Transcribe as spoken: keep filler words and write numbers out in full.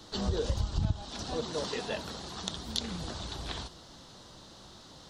现在。